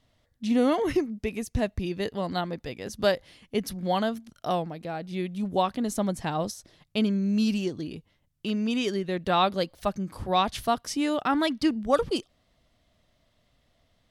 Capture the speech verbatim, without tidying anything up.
Do you know what my biggest pet peeve is? Well, not my biggest, but it's one of, oh my God, you, you walk into someone's house and immediately, immediately their dog like fucking crotch fucks you. I'm like, dude, what are we?